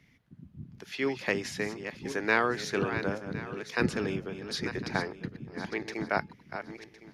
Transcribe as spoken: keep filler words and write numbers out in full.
The fuel casing is a narrow cylinder cantilevered to the tank, pointing back.